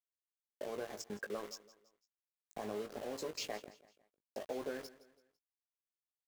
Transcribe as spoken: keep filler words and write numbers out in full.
the order has been closed. And we can also check the orders